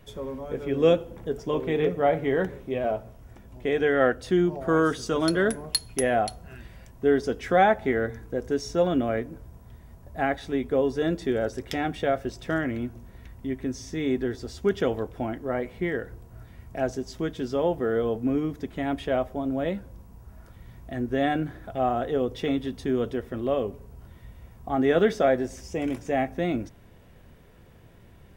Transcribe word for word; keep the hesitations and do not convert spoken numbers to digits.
If you look, it's located right here. Yeah. Okay, there are two per cylinder. Yeah. There's a track here that this solenoid actually goes into as the camshaft is turning. You can see there's a switchover point right here. As it switches over, it will move the camshaft one way, and then uh, it will change it to a different load. On the other side, it's the same exact thing.